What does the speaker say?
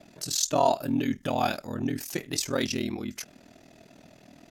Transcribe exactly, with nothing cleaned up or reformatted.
to start a new diet or a new fitness regime, or you've